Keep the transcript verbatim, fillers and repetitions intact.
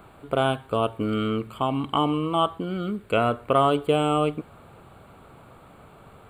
ปรากฏคอมอมนดเกิดประโยชน์